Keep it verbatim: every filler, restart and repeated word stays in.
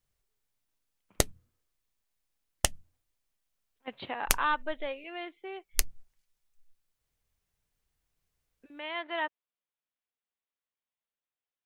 अच्छा, आप बताइए वैसे मैं अगर आप